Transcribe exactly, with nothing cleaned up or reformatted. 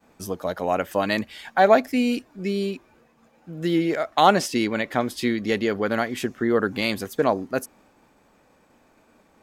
look like a lot of fun. And I like the the the honesty when it comes to the idea of whether or not you should pre-order games. That's been a that's